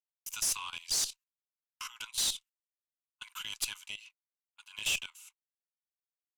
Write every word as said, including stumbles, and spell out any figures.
synthesize prudence and creativity and initiative